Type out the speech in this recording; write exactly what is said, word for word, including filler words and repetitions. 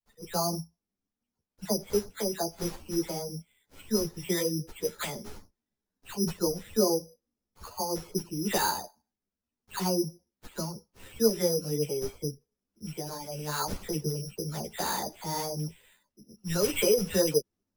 John,在此介绍这student feels very different. I don't feel called to do that. I don't feel very motivated to get on and out for doing anything like that. And no shade to the